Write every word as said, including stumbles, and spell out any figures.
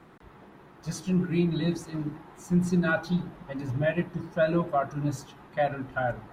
Justin Green lives in Cincinnati and is married to fellow cartoonist Carol Tyrrell.